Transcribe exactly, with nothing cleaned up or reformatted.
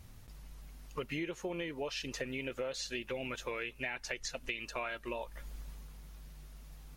A beautiful new Washington University dormitory now takes up the entire block.